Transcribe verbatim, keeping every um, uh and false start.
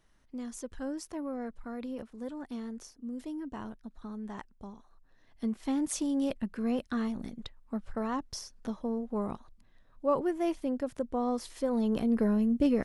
Now suppose there were a party of little ants moving about upon that ball, and fancying it a great island, or perhaps the whole world. What would they think of the ball's filling and growing bigger?